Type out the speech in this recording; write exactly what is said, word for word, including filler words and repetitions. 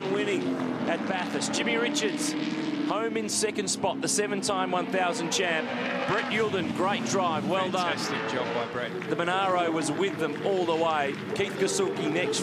Winning at Bathurst. Jimmy Richards home in second spot, the seven-time one thousand champ. Brett Youlden, great drive, well Fantastic done. Fantastic job by Brett. The Monaro was with them all the way. Keith Gasuki next.